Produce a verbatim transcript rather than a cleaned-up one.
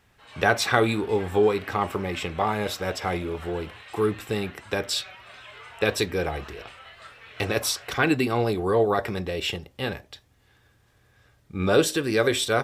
That's how you avoid confirmation bias. That's how you avoid groupthink. That's, that's a good idea. And that's kind of the only real recommendation in it. Most of the other stuff